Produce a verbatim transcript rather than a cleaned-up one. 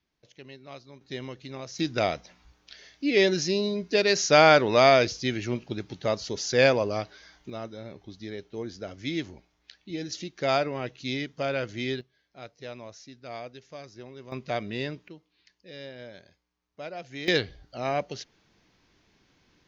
Praticamente nós não temos aqui na nossa cidade. E eles interessaram lá, estive junto com o deputado Socella, lá, lá com os diretores da Vivo, e eles ficaram aqui para vir até a nossa cidade e fazer um levantamento é, para ver a possibilidade